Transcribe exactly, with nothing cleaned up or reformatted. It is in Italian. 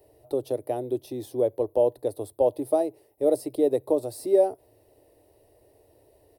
cercandoci su Apple Podcast o Spotify, e ora si chiede cosa sia